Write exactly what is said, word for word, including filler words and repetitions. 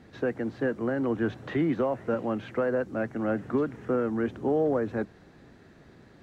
Second set, Lendl just tees off that one straight at McEnroe. Good firm wrist, always had